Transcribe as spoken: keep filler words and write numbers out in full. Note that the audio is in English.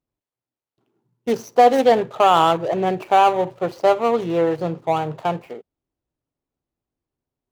He studied in Prague and then traveled for several years in foreign countries.